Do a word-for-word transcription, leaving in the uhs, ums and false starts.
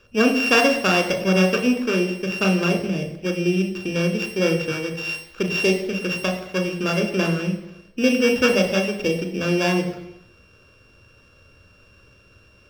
Once satisfied that whatever inquiries the son might make would lead to no disclosure which could shake his respect for his mother's memory, Midwinter had hesitated no longer.